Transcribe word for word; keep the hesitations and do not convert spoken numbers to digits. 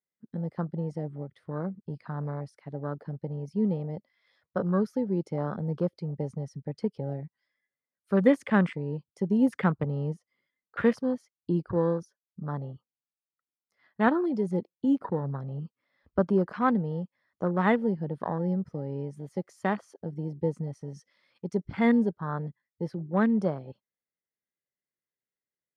And the companies I've worked for, e-commerce, catalog companies, you name it, but mostly retail and the gifting business in particular. For this country, to these companies, Christmas equals money. Not only does it equal money, but the economy, the livelihood of all the employees, the success of these businesses, it depends upon this one day